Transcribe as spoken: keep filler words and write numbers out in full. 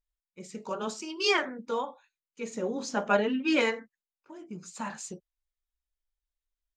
ese conocimiento que se usa para el bien puede usarse